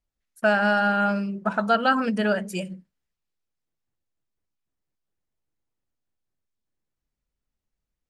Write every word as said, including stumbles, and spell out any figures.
فبحضر لها من دلوقتي.